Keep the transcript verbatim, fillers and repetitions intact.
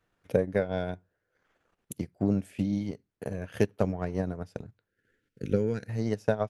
محتاجة يكون في آآ خطة معيّنة مثلًا، اللي هو هي ساعة